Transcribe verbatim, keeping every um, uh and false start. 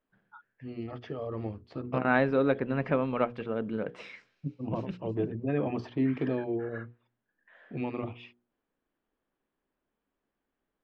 مم، رحتش الأهرامات تصدق. انا عايز اقول لك ان انا كمان ما روحتش لغايه دلوقتي. يا نهار أبيض، إزاي نبقى مصريين كده و... وما نروحش.